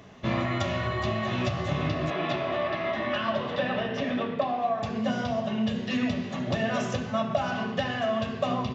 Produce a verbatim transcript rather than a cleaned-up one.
I was fell into the bar with nothing to do. When I set my bottle down, it bumped.